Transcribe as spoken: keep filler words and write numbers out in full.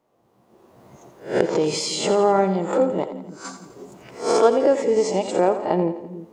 But they sure are an improvement. So let me go through this next row and